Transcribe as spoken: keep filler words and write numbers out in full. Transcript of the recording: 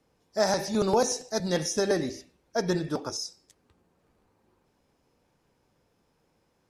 Ahat yiwen n wass ad d-nales talalit, ad d-nedduqqes.